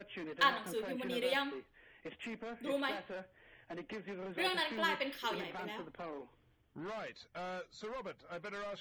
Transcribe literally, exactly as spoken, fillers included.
อ่านหนังสือพิมพ์วันนี้หรือยังรู้ไหมเรื่องนั้นกลายเป็นข่าวใหญ่ไปแล้วRight. Uh, so, Robert, I better ask